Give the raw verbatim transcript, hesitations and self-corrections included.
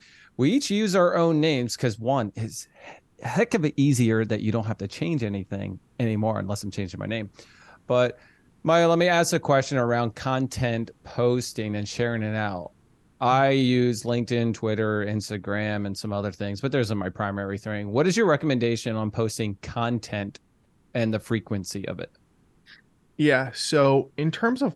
We each use our own names because one is a heck of it easier that you don't have to change anything anymore unless I'm changing my name. But Maya, let me ask a question around content posting and sharing it out. I use LinkedIn, Twitter, Instagram, and some other things, but those are my primary thing. What is your recommendation on posting content and the frequency of it? Yeah. So in terms of